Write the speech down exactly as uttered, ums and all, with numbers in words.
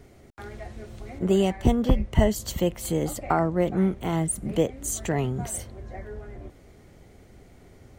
The appended postfixes are written as bit strings.